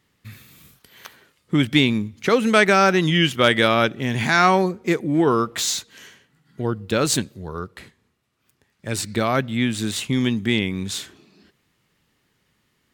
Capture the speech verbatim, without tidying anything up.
who's being chosen by God and used by God, and how it works or doesn't work as God uses human beings